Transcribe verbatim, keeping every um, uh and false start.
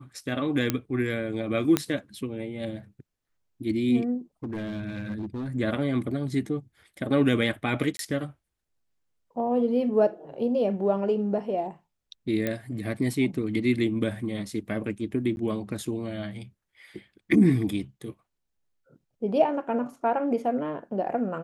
sekarang udah udah nggak bagus ya sungainya. Jadi hmm. udah gitu lah, jarang yang berenang di situ karena udah banyak pabrik sekarang. Oh, jadi buat ini ya, buang limbah ya? Iya, jahatnya sih itu. Jadi limbahnya si pabrik itu dibuang ke sungai. Gitu. Jadi anak-anak sekarang di sana nggak renang?